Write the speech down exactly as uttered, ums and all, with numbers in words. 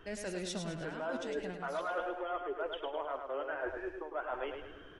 صدای شما رو دارم. متشکرم. سلام عرض می‌کنم خدمت شما همکاران عزیزتون و همه